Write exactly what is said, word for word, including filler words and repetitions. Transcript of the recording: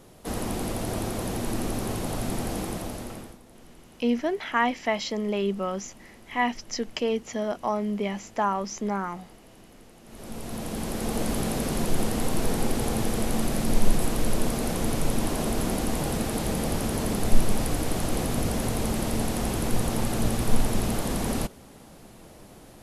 Even high fashion labels have to cater on their styles now.